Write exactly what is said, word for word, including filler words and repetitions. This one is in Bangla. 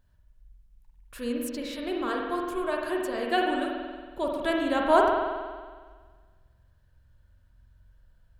ট্রেন স্টেশনে মালপত্র রাখার জায়গাগুলো কতটা নিরাপদ?